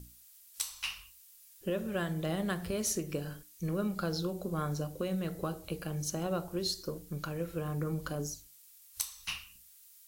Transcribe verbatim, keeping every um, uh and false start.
Reverend Diana Kesiga niwe mukazi w'okubanza kwemekwa ekkanisa y'Abakristo nka Reverend omukazi.